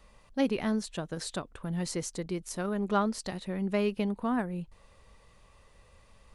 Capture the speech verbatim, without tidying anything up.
Lady Anstruther stopped when her sister did so, and glanced at her in vague inquiry.